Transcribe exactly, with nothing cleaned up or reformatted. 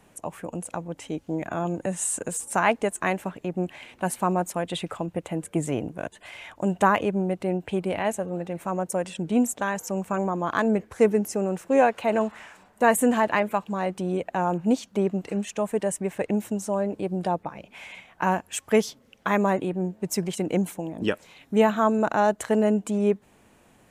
auch für uns Apotheken. Es, es zeigt jetzt einfach eben, dass pharmazeutische Kompetenz gesehen wird. Und da eben mit den P D S, also mit den pharmazeutischen Dienstleistungen, fangen wir mal an mit Prävention und Früherkennung. Da sind halt einfach mal die äh, Nicht-Lebend-Impfstoffe, dass wir verimpfen sollen, eben dabei. Äh, sprich, einmal eben bezüglich den Impfungen. Ja. Wir haben äh, drinnen die